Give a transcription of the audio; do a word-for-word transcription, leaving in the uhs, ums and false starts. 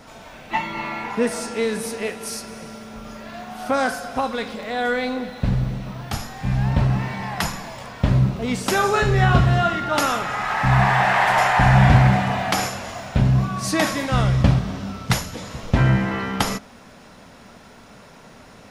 This is its first public airing. Are you still with me out there, or you gone home? See if you know.